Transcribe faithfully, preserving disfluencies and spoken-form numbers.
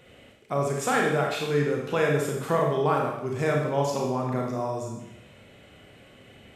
I was excited actually to play in this incredible lineup with him, but also Juan Gonzalez and